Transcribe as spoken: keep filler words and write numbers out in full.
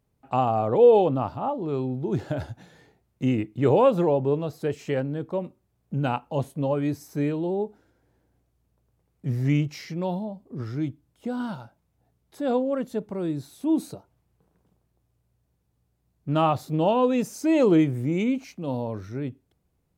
Аарона, галилуя, і його зроблено священником на основі силу вічного життя. Це говориться про Ісуса. На основі сили вічного життя.